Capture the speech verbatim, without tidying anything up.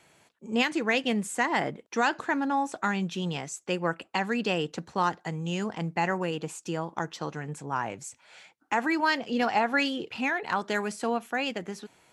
Nancy Reagan said, drug criminals are ingenious. They work every day to plot a new and better way to steal our children's lives. Everyone, you know, every parent out there was so afraid that this was